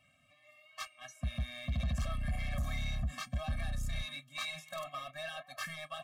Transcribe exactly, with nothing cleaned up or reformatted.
I said, yeah, sucker hit a win. No, I gotta say it again. Stole my bed out the crib. I